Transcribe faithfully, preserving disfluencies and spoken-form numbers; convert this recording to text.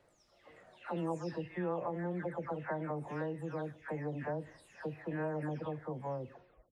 En la votació, el nombre que pertany del Col·legi de l'Expedientat s'abstindrà d'emetre el seu vot.